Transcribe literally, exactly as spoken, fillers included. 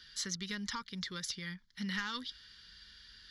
has begun talking to us here, and how